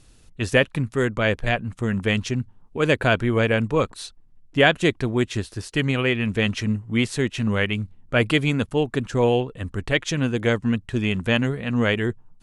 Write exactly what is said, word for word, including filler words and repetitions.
Is that conferred by a patent for invention or the copyright on books, the object of which is to stimulate invention, research, and writing by giving the full control and protection of the government to the inventor and writer